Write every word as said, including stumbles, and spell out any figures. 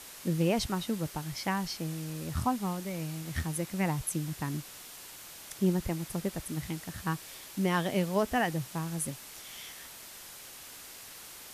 ויש משהו בפרשה שיכול מאוד לחזק ולהעצים אותנו. אם אתם מוצאות את עצמכם ככה מערערות על הדבר הזה.